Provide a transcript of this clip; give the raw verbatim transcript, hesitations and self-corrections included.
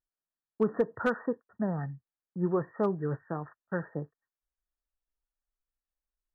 With the perfect man, you will show yourself perfect.